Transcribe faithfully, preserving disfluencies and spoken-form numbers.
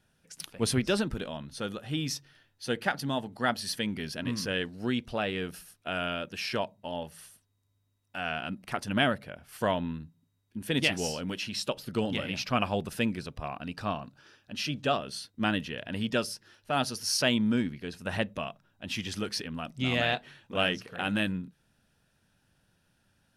Well, so he doesn't put it on. So he's so Captain Marvel grabs his fingers, and mm. it's a replay of uh, the shot of uh, Captain America from Infinity yes. War, in which he stops the gauntlet yeah, and he's yeah. trying to hold the fingers apart, and he can't. And she does manage it, and he does. Thanos does the same move. He goes for the headbutt, and she just looks at him like, no, yeah, mate. like, and then.